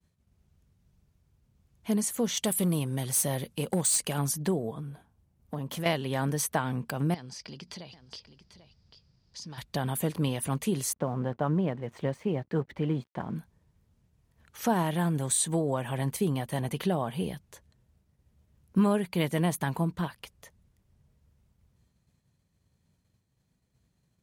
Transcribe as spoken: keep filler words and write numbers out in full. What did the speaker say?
Hennes första förnimmelser är åskans dån och en kväljande stank av mänsklig träck. Smärtan har följt med från tillståndet av medvetslöshet upp till ytan. Skärande och svår har den tvingat henne till klarhet. Mörkret är nästan kompakt.